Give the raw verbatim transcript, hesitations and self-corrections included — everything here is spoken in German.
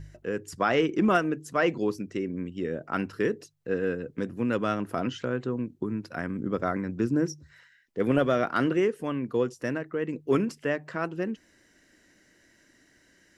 äh, zwei, immer mit zwei großen Themen hier antritt, äh, mit wunderbaren Veranstaltungen und einem überragenden Business. Der wunderbare André von Gold Standard Grading und der Card Venture.